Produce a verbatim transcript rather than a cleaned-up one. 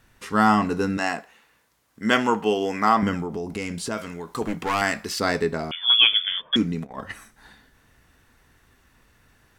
round, and then that memorable, non-memorable Game seven where Kobe Bryant decided uh, to anymore.